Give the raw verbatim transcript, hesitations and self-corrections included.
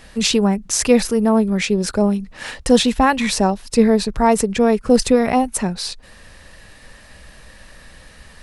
She went, scarcely knowing where she was going, till she found herself, to her surprise and joy, close to her aunt's house.